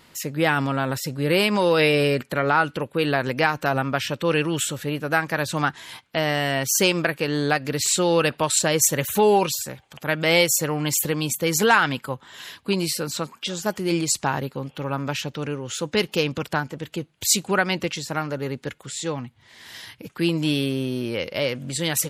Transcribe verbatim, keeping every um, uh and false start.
Seguiamola, la seguiremo, e tra l'altro quella legata all'ambasciatore russo ferito ad Ankara, insomma eh, sembra che l'aggressore possa essere, forse potrebbe essere un estremista islamico, quindi sono, sono, ci sono stati degli spari contro l'ambasciatore russo. Perché è importante? Perché sicuramente ci saranno delle ripercussioni e quindi eh, bisogna